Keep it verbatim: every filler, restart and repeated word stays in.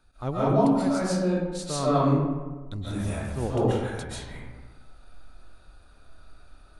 I want, I said, some, and then thought.